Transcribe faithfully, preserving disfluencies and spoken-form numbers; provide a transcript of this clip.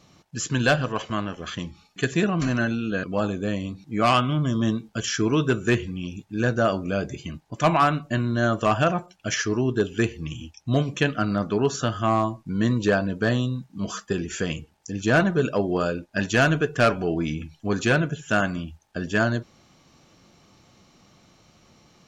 بسم الله الرحمن الرحيم. كثيرا من الوالدين يعانون من الشرود الذهني لدى أولادهم، وطبعا أن ظاهرة الشرود الذهني ممكن أن ندرسها من جانبين مختلفين. الجانب الأول الجانب التربوي، والجانب الثاني الجانب